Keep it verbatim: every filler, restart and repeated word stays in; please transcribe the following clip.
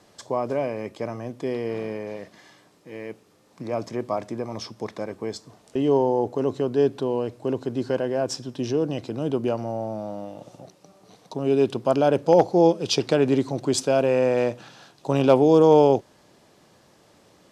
La squadra è chiaramente eh, gli altri reparti devono supportare questo. Io quello che ho detto e quello che dico ai ragazzi tutti i giorni è che noi dobbiamo, come vi ho detto, parlare poco e cercare di riconquistare con il lavoro